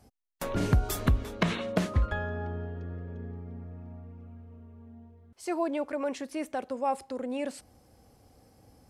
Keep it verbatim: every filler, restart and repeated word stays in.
Сьогодні у Кременчуці стартував турнір